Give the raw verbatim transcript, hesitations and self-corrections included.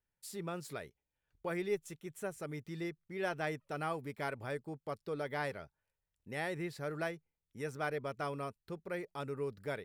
सिमन्सलाई पहिले चिकित्सा समितिले पीडादायी तनाउ विकार भएको पत्तो लगाएर न्यायाधीशहरूलाई यसबारे बताउन थुप्रै अनुरोध गरे।